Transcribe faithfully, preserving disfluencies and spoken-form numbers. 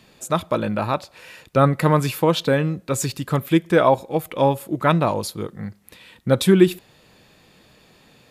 Nachbarländer hat, dann kann man sich vorstellen, dass sich die Konflikte auch oft auf Uganda auswirken. Natürlich